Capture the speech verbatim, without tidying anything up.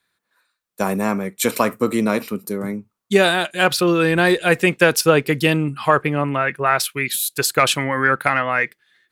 dynamic, just like Boogie Nights was doing. Yeah, absolutely. And I, I think that's like, again, harping on like last week's discussion where we were kind of like,